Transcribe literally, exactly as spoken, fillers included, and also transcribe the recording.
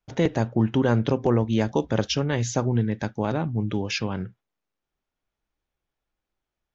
Arte eta kultura antropologiako pertsona ezagunenetakoa da mundu osoan.